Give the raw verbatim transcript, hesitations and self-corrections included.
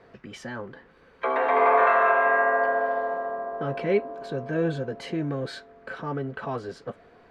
B sound. Okay, so those are the two most common causes of